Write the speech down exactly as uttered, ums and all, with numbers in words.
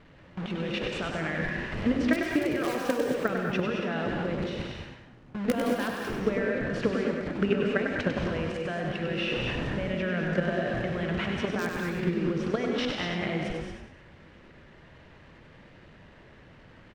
Jewish Southerner. And it strikes me that you're also from Georgia, which, well, that's where the story of Leo Frank took place, the Jewish manager of the Atlanta pencil factory who was lynched and as